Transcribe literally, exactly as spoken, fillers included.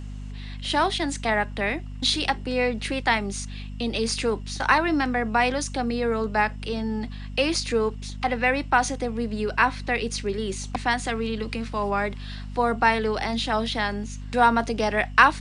Xiaoxian's character, she appeared three times in Ace Troops. So I remember Bailu's cameo role back in Ace Troops had a very positive review after its release. Fans are really looking forward for Bailu and Xiaoxian's drama together after